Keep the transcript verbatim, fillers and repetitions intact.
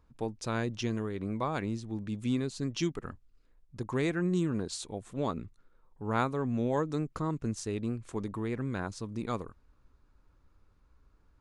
tide-generating bodies will be Venus and Jupiter, the greater nearness of one, rather more than compensating for the greater mass of the other.